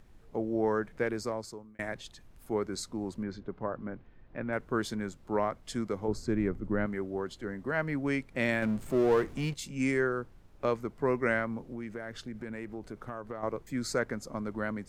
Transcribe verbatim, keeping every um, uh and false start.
award that is also matched for the school's music department. And that person is brought to the host city of the Grammy Awards during Grammy Week. And for each year of the program, we've actually been able to carve out a few seconds on the Grammy